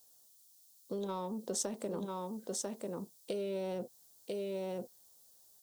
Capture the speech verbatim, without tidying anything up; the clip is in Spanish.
No, tú sabes que no. No, tú sabes que no. Eh, eh,